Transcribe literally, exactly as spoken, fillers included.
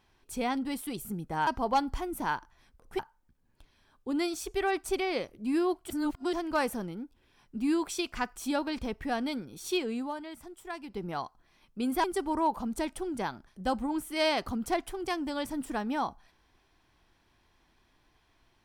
제한될 수 있습니다. 법원 판사 오는 십일월 칠일 뉴욕주 선거에서는 뉴욕시 각 지역을 대표하는 시의원을 선출하게 되며 민사인즈보로 검찰총장, 더 브롱스의 검찰총장 등을 선출하며